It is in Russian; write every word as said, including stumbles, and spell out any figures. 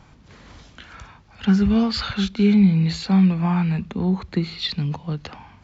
развал схождения ниссан ванет двухтысячный год